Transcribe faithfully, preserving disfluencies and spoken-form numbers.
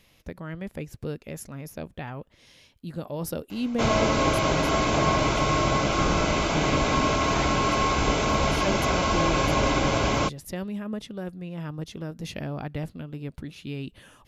Instagram and Facebook at Slaying Self Doubt. You can also email me at just tell me how much you love me and how much you love the show. I definitely appreciate